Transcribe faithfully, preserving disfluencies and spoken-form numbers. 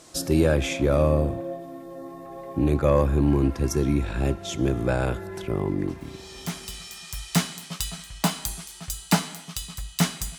هسته اشیا نگاه منتظری حجم وقت را می‌بینی.